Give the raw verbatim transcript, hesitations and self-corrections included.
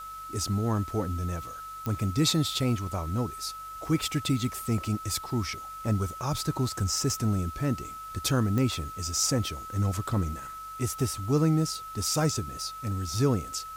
is more important than ever. When conditions change without notice, quick strategic thinking is crucial. And with obstacles consistently impending, determination is essential in overcoming them. It's this willingness, decisiveness, and resilience